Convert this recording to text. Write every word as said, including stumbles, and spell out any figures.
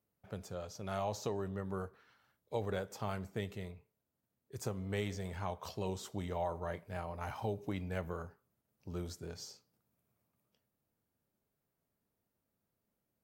happened to us. And I also remember over that time thinking, it's amazing how close we are right now. And I hope we never lose this.